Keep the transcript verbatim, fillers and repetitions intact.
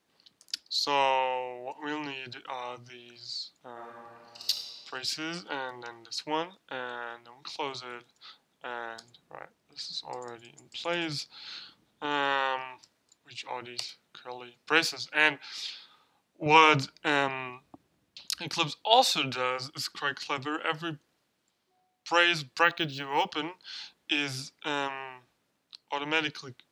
So we'll need uh, these uh, braces and then this one, and then we'll close it. And right, this is already in place. Um, which are these curly braces? And what um, Eclipse also does is quite clever. Every brace bracket you open is um, automatically